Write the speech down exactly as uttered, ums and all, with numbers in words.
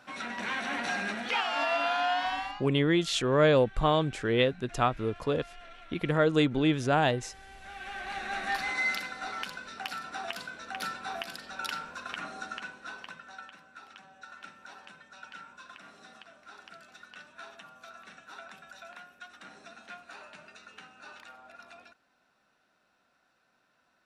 When he reached the royal palm tree at the top of the cliff, he could hardly believe his eyes.